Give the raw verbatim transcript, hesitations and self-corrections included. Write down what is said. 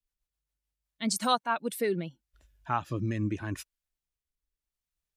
And you thought that would fool me? Half of Min behind...